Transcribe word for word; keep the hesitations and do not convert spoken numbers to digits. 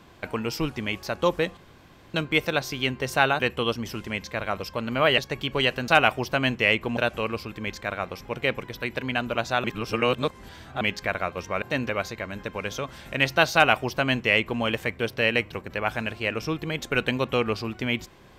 con los ultimates a tope, cuando empiece la siguiente sala de todos mis ultimates cargados. Cuando me vaya a este equipo ya tendré sala justamente ahí como tendrá todos los ultimates cargados. ¿Por qué? Porque estoy terminando la sala los solo no ultimates cargados, ¿vale? Tendré básicamente por eso. En esta sala justamente hay como el efecto este de electro que te baja energía de los ultimates, pero tengo todos los ultimates